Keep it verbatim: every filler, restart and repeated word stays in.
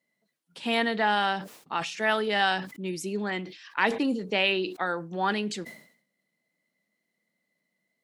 Canada, Australia, New Zealand, I think that they are wanting to